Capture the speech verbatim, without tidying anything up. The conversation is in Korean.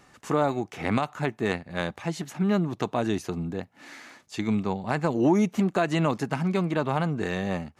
프로야구 개막할 때 팔십삼 년부터 빠져 있었는데 지금도 하여튼 오 위 팀까지는 어쨌든 한 경기라도 하는데